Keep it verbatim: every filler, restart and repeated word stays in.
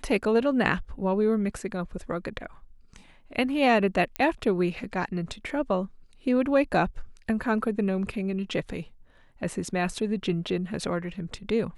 take a little nap while we were mixing up with Rogadow. And he added that after we had gotten into trouble, he would wake up and conquer the Gnome King in a jiffy, as his master the Jinjin has ordered him to do.